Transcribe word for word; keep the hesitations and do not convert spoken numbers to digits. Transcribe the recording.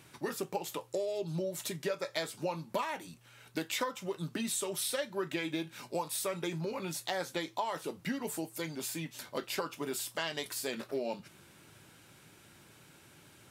We're supposed to all move together as one body. The church wouldn't be so segregated on Sunday mornings as they are. It's a beautiful thing to see a church with Hispanics and um,